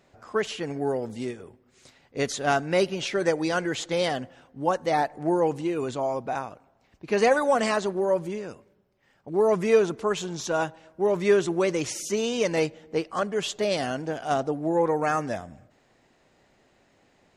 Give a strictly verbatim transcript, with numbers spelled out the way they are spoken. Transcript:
Christian worldview. It's uh, making sure that we understand what that worldview is all about. Because everyone has a worldview. A worldview is a person's uh, worldview is the way they see and they, they understand uh, the world around them.